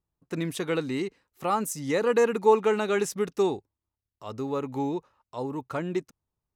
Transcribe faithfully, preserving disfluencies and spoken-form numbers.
ಹತ್ತ್ ನಿಮಿಷಗಳಲ್ಲಿ ಫ್ರಾನ್ಸ್ ಎರಡೆರಡ್ ಗೋಲ್ಗಳ್ನ ಗಳಿಸ್ಬಿಡ್ತು! ಅದುವರ್ಗೂ ಅವ್ರು ಖಂಡಿತ್ವಾಗ್ಲೂ